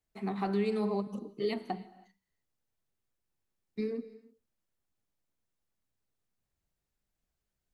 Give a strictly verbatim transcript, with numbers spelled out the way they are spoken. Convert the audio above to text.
احنا محضرينه وهو في اللفة. مم.